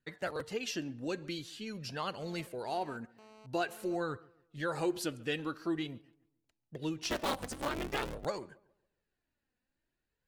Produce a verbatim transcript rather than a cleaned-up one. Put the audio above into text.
that rotation would be huge, not only for Auburn, but for your hopes of then recruiting blue chip offensive linemen down the road.